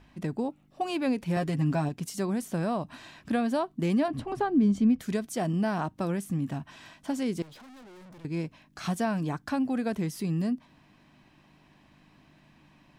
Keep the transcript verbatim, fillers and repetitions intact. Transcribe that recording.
되고 홍위병이 돼야 되는가 이렇게 지적을 했어요. 그러면서 내년 총선 민심이 두렵지 않나 압박을 했습니다. 사실 이제 현역 의원들에게 가장 약한 고리가 될 수 있는